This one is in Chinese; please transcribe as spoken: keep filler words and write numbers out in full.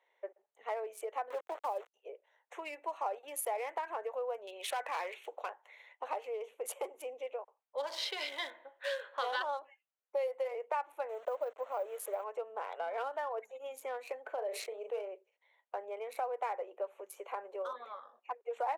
还有一些他们就不好意出于不好意思啊，人家当场就会问你，你刷卡还是付款，还是付现金这种。我去，好吧。然后对对，大部分人都会不好意思，然后就买了。然后但我印象深刻的是一对呃年龄稍微大的一个夫妻，他们就、嗯、他们就说，哎，